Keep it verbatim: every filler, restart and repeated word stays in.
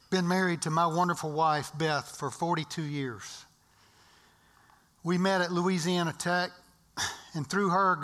Been married to my wonderful wife, Beth, for forty-two years. We met at Louisiana Tech, and through her,